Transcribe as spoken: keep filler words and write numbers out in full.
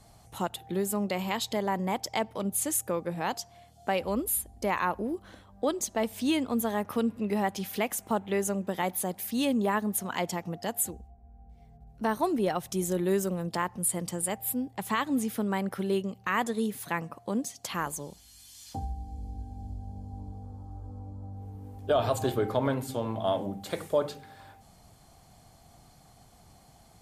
P O D-Lösung der Hersteller NetApp und Cisco gehört, bei uns, der A U, und bei vielen unserer Kunden gehört die FlexPod-Lösung bereits seit vielen Jahren zum Alltag mit dazu. Warum wir auf diese Lösung im Datencenter setzen, erfahren Sie von meinen Kollegen Adri, Frank und Taso. Ja, herzlich willkommen zum A U TechPod.